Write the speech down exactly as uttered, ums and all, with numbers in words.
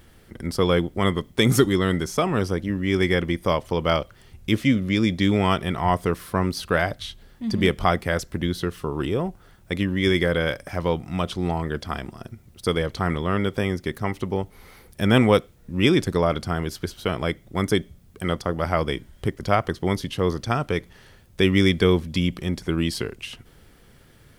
And so like one of the things that we learned this summer is like you really got to be thoughtful about if you really do want an author from scratch mm-hmm. to be a podcast producer for real, like you really got to have a much longer timeline. So they have time to learn the things, get comfortable. And then what really took a lot of time is like once they, and I'll talk about how they pick the topics, but once you chose a topic, they really dove deep into the research.